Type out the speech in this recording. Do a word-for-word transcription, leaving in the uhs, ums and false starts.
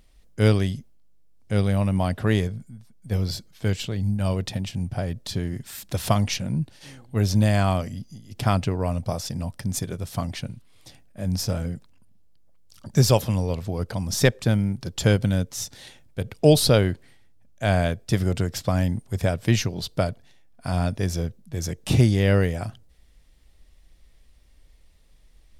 early early on in my career, there was virtually no attention paid to f- the function, whereas now you can't do a rhinoplasty and not consider the function. And so there's often a lot of work on the septum, the turbinates, but also uh, difficult to explain without visuals, but uh, there's a there's a key area